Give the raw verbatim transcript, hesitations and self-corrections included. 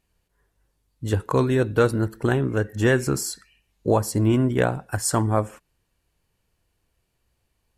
Jacoliot does not claim that Jesus was in India as some have.